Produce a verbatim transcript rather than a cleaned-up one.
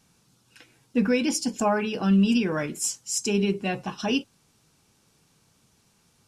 The greatest authority on meteorites stated that the height